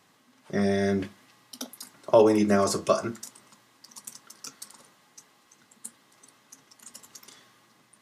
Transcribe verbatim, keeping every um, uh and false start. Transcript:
And all we need now is a button.